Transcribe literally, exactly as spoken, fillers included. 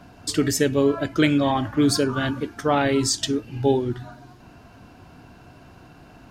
to disable a Klingon cruiser when it tries to board.